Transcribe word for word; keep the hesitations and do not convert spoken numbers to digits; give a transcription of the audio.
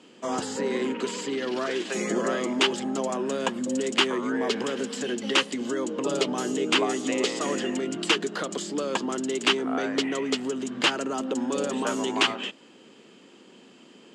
I see it, you can see it right. With other moves, you know I love you, nigga. You my brother to the death, you real blood, my nigga. You a soldier, man, you took a couple slugs, my nigga. And make me know you really got it out the mud, my nigga.